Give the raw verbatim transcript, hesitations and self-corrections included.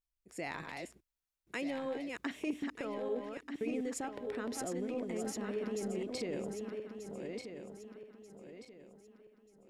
exact. I know, yeah, I know. Bringing this up prompts a little anxiety in me too.